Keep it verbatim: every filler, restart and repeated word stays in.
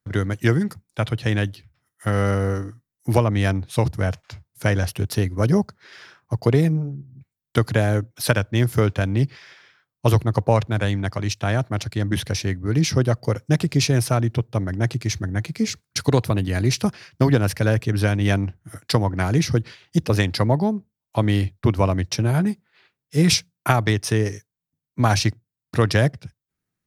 ről jövünk, tehát hogyha én egy ö, valamilyen szoftvert fejlesztő cég vagyok, akkor én tökre szeretném föltenni azoknak a partnereimnek a listáját, már csak ilyen büszkeségből is, hogy akkor nekik is én szállítottam, meg nekik is, meg nekik is, és akkor ott van egy ilyen lista. Na ugyanezt kell elképzelni ilyen csomagnál is, hogy itt az én csomagom, ami tud valamit csinálni, és á bé cé másik projekt